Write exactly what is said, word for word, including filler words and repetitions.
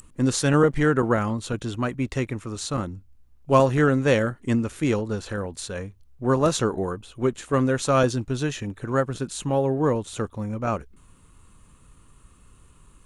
In the center appeared a round such as might be taken for the sun, while here and there, in the field, as heralds say, were lesser orbs, which from their size and position could represent smaller worlds circling about it.